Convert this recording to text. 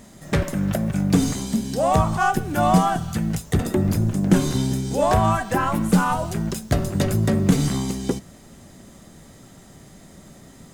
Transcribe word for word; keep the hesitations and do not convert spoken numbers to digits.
War up north, war down south.